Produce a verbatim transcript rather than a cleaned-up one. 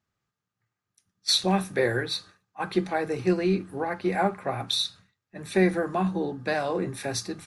Sloth bears occupy the hilly, rocky outcrops and favor Mahul bell-infested